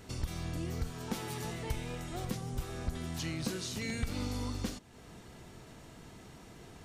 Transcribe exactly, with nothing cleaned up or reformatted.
Jesus, you